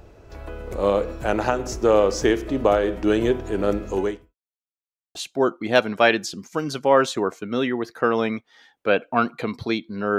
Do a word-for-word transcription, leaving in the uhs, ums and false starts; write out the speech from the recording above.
uh, enhance the safety by doing it in an away sport. We have invited some friends of ours who are familiar with curling, but aren't complete nerds.